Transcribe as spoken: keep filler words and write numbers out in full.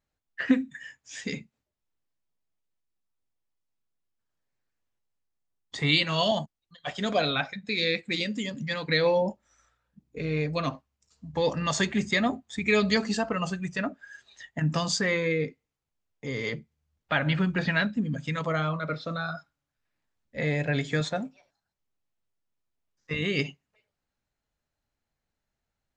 Sí, sí, no. Me imagino para la gente que es creyente, yo, yo no creo, eh, bueno, un poco- no soy cristiano, sí creo en Dios quizás, pero no soy cristiano. Entonces, eh, para mí fue impresionante, me imagino para una persona eh, religiosa. Sí,